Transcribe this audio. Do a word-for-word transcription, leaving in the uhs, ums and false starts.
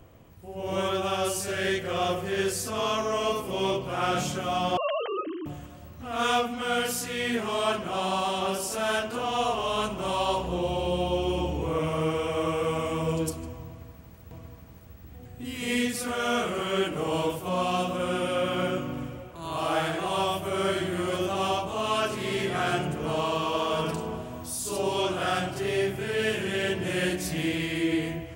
For the sake of his sorrowful passion, have mercy on us and on the whole world. Eternal Father, I offer you the body and blood, soul and divinity